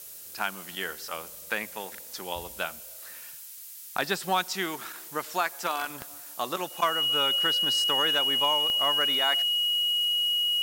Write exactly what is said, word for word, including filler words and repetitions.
time of year. So thankful to all of them. I just want to reflect on a little part of the Christmas story that we've all already actually